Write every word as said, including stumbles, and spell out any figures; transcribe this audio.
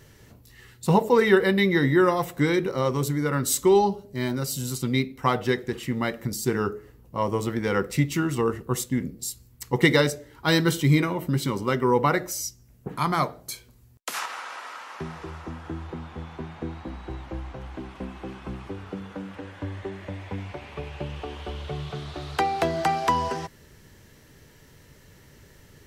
So hopefully you're ending your year off good, uh, those of you that are in school, and this is just a neat project that you might consider, uh, those of you that are teachers or, or students. Okay guys, I am Mister Hino from Mister Hino's Lego Robotics. I'm out.